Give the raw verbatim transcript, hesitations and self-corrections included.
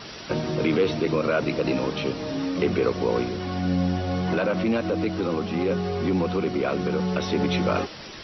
Riveste con radica di noce e vero cuoio la raffinata tecnologia di un motore bialbero a sedici valvole.